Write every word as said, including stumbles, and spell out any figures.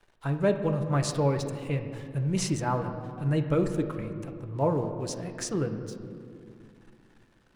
I read one of my stories to him and Missus Allen, and they both agreed that the moral was excellent.